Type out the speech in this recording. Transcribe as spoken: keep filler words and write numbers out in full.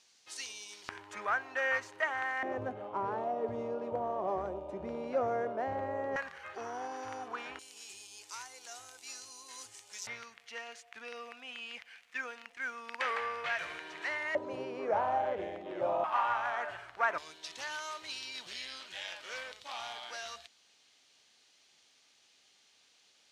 To understand, I really want to be your man. Ooh wee, I love you, cause you just thrill me through and through. Oh, why don't you let me ride in your heart? Why don't you tell me we'll never part? Well,